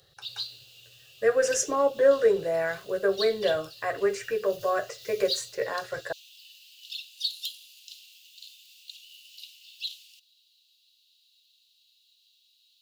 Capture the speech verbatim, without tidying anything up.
There was a small building there with a window at which people bought tickets to Africa.